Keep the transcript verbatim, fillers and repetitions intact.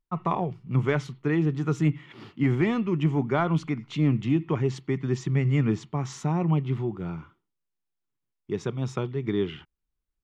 Natal. No verso três é dito assim: e vendo, divulgaram os que lhe tinham dito a respeito desse menino. Eles passaram a divulgar. E essa é a mensagem da igreja.